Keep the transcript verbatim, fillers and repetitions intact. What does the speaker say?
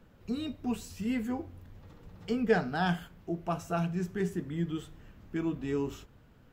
impossível enganar ou passar despercebidos pelo Deus